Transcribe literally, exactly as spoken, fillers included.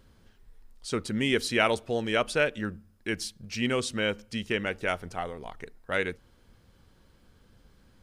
So to me, if Seattle's pulling the upset, you're it's Geno Smith, D K Metcalf, and Tyler Lockett, right? It,